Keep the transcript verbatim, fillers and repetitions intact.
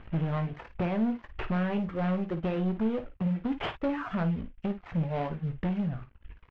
The eyes then twined round the gable on which there hung a small bell.